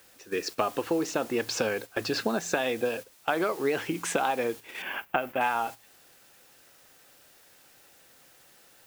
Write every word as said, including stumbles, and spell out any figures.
to this. But before we start the episode, I just want to say that I got really excited about